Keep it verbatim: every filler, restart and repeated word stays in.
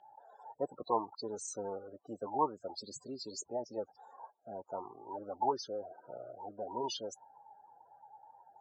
Это потом через какие-то годы, там, через три, через пять лет, там, иногда больше, иногда меньше,